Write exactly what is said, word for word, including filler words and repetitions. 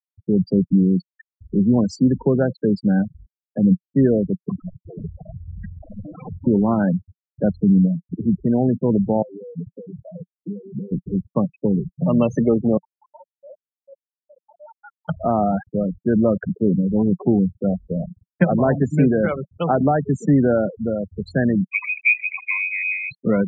field safety is, is you want to see the quarterback's face mask and then feel the to a line. That's when you know. You can only throw the ball with his front shoulder. Unless it goes no. Uh, well, good luck completing it. Those are cool and stuff. Uh, I'd like to see the, I'd like to see the, the percentage. Right.